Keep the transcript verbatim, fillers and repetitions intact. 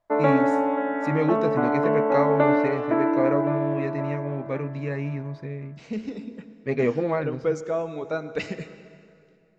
Y s- sí me gusta, sino que ese pescado, no sé, ese pescado era como, ya tenía como varios días ahí, no sé. Me cayó como mal, Era no un sé. pescado mutante.